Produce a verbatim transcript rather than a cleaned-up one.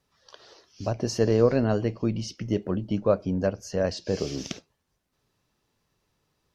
Batez ere horren aldeko irizpide politikoak indartzea espero dut.